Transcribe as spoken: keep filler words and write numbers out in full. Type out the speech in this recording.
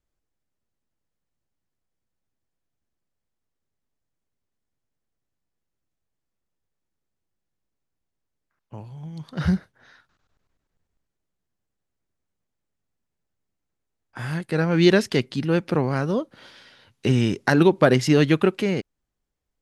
Oh. Ah, caramba, vieras que aquí lo he probado. Eh, algo parecido. Yo creo que